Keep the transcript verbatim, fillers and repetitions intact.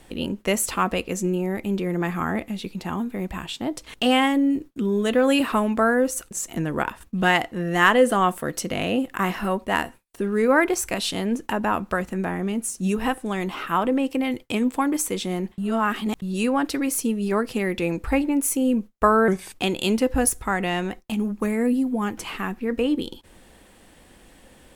This topic is near and dear to my heart. As you can tell, I'm very passionate. And literally home births in the rough. But that is all for today. I hope that through our discussions about birth environments, you have learned how to make an informed decision. You want to receive your care during pregnancy, birth, and into postpartum, and where you want to have your baby.